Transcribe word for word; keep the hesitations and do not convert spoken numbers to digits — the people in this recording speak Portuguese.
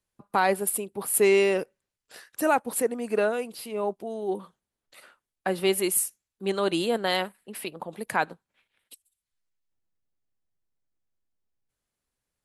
pais, assim, por ser, sei lá, por ser imigrante ou por, às vezes, minoria, né? Enfim, complicado.